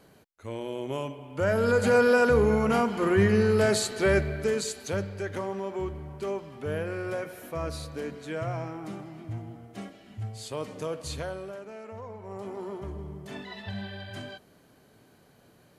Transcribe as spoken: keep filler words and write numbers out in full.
Come bella c'è la luna, brilla strette, strette come butto, belle fasteggiare sotto celle